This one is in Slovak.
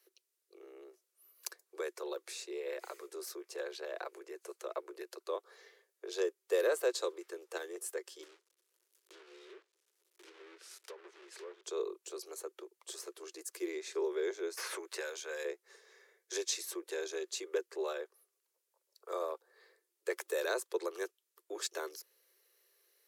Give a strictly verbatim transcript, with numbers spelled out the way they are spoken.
mm, bude to lepšie a budú súťaže a bude toto a bude toto, že teraz začal byť ten tanec taký mm, v tom zmysle, čo, čo, sme sa tu, čo sa tu vždycky riešilo, vieš, že súťaže, že či súťaže, či betle, uh, tak teraz podľa mňa už tanc